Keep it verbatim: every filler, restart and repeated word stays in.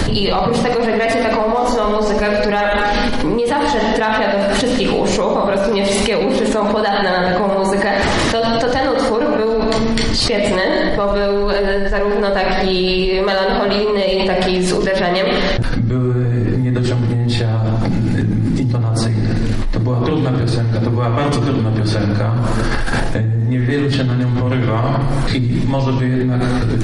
I oprócz tego, że gracie taką mocną muzykę, która nie zawsze trafia do wszystkich uszu, po prostu nie wszystkie uszy są podatne na taką muzykę, to, to ten utwór był świetny, bo był zarówno taki melancholijny i taki z uderzeniem. Były niedociągnięcia intonacyjne. To była trudna piosenka, to była bardzo trudna piosenka. Niewielu się na nią porywa i może by jednak